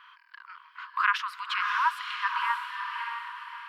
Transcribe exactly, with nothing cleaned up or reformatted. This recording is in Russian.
хорошо звучать бас и наглядно.